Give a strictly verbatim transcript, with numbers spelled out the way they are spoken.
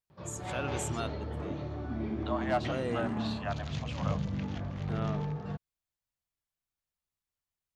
بس مش عارف اسمها البت دي. اه هي عشان مش يعني مش مشهورة أوي. اه